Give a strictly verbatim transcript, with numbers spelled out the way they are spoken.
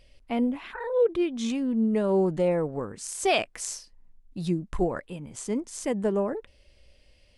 And how did you know there were six, you poor innocent? Said the Lord.